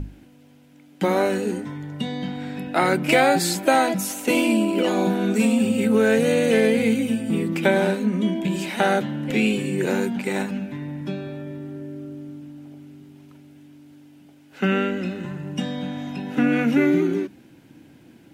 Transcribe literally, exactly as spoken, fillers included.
But I guess that's the only way you can be happy again. Hmm. Mm-hmm.